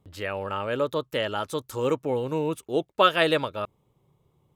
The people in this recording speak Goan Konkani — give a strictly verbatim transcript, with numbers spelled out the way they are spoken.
जेवणावेलो तो तेलाचो थर पळोवनूच ओंकपाक आयलें म्हाका.